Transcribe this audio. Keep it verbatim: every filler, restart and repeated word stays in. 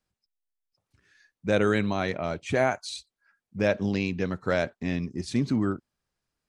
that are in my uh, chats that lean Democrat, and it seems that we're